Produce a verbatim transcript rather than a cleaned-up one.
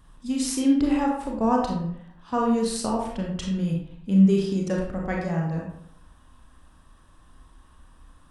You seem to have forgotten how you softened to me in the heat of propaganda.